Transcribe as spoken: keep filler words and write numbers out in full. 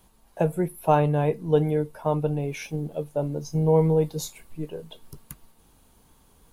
Every finite linear combination of them is normally distributed.